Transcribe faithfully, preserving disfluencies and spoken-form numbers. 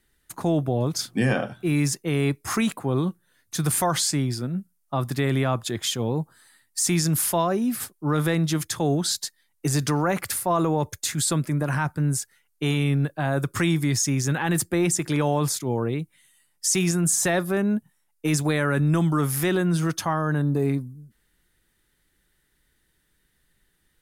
Cobalt yeah. is a prequel to the first season of the Daily Object show. Season five, Revenge of Toast, is a direct follow-up to something that happens in uh, the previous season, and it's basically all story. Season seven is where a number of villains return, and they